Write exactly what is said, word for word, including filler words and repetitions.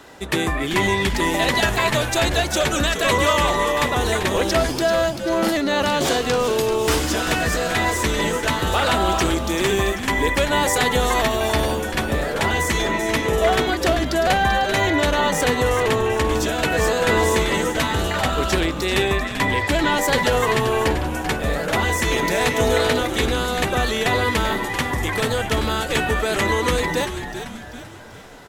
Ella cago choy de choduneta yo. Choy de mulinera sayo. Bala mo choy de le pena sayo. Mo choy de linera sayo. Choy de le pena sayo. Ite tungana no kina bali alama. Ikonyo toma e pupero no no ite.